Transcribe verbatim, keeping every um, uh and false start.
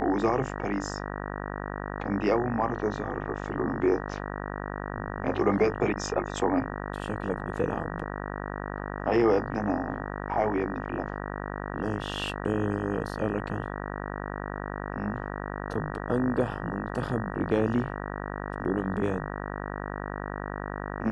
وظهر في باريس. كان دي أول مرة تظهر في الأولمبياد، كانت أولمبياد باريس ألف وتسعمية. انت شكلك بتلعب. أيوة يا ابني، أنا حاوي يا ابني في اللعبة. ماشي. آه، اسألك انا. مم. طب انجح منتخب رجالي في الاولمبياد